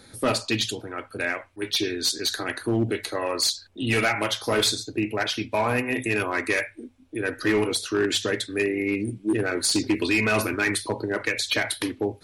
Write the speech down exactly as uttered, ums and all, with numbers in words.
the first digital thing I put out, which is, is kind of cool because you're that much closer to the people actually buying it. You know, I get, you know, pre-orders through straight to me, you know, see people's emails, their names popping up, get to chat to people.